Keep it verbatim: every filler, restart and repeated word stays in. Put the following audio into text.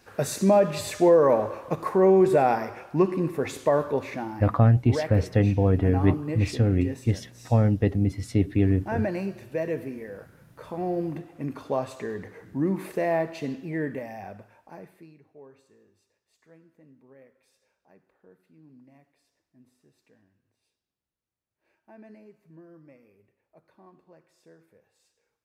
A smudge swirl, a crow's eye, looking for sparkle shine. The county's western border with Missouri is formed by the Mississippi River. I'm an eighth vetiver, combed and clustered, roof thatch and ear dab. I feed horses, strengthen bricks. I perfume necks and cisterns. I'm an eighth mermaid, a complex surface,